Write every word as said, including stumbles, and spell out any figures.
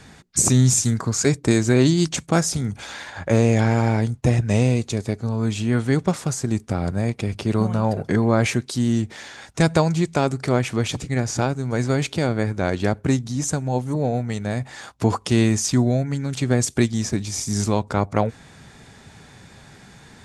Sim, sim, com certeza. E, tipo assim, é, a internet, a tecnologia veio para facilitar, né? Quer queira ou não, Muito. eu acho que. Tem até um ditado que eu acho bastante engraçado, mas eu acho que é a verdade. A preguiça move o homem, né? Porque se o homem não tivesse preguiça de se deslocar para